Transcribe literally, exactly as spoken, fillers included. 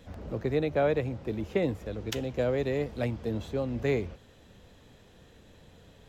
Lo que tiene que haber es inteligencia, lo que tiene que haber es la intención de...